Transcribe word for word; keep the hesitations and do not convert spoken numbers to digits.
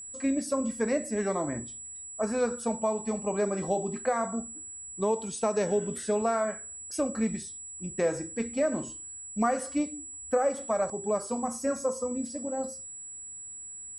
Os crimes são diferentes regionalmente. Às vezes São Paulo tem um problema de roubo de cabo, no outro estado é roubo de celular, que são crimes, em tese, pequenos, mas que traz para a população uma sensação de insegurança.